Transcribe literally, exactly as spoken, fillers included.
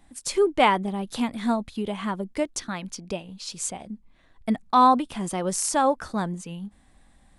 "It's too bad that I can't help you to have a good time today," she said, "and all because I was so clumsy."